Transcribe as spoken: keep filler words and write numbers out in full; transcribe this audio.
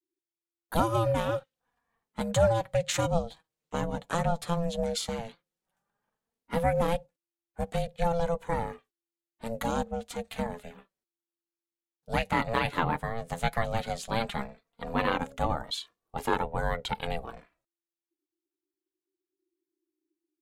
Go home now, and do not be troubled by what idle tongues may say. Every night repeat your little prayer, and God will take care of you." Late that night, however, the vicar lit his lantern and went out of doors without a word to anyone.